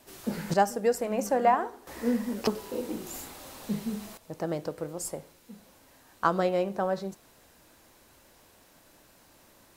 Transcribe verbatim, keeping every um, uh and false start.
Já subiu sem nem se olhar? Uhum. Tô feliz. Uhum. Eu também tô por você. Amanhã, então, a gente...